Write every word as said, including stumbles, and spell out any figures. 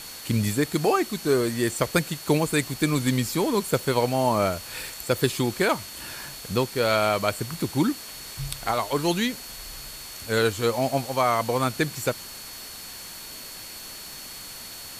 qui me disait que bon, écoute, il euh, y a certains qui commencent à écouter nos émissions, donc ça fait vraiment, euh, ça fait chaud au cœur. Donc, euh, bah, c'est plutôt cool. Alors aujourd'hui, euh, je, on, on va aborder un thème qui s'appelle